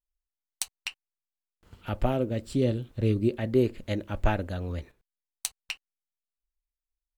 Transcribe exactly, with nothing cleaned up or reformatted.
Apar gachiel riw gi adek en apar gang'wen.